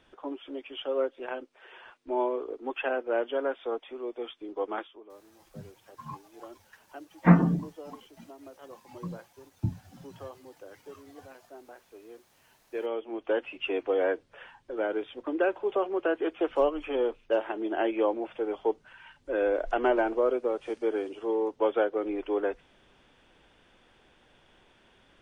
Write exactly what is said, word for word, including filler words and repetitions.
کمیسیون کشاورزی هم ما مکرر جلساتی رو داشتیم با مسئولان مختلف تطبیق ایران. همچنین گزارش محمد حالا خب ما یه بحث کوتاه مدت داریم، یه بحث هم بحثای دراز مدتی که باید بررسی بکنیم. در کوتاه مدت اتفاقی که در همین ایام افتاده، خب عملاً واردات برنج رو بازرگانی دولت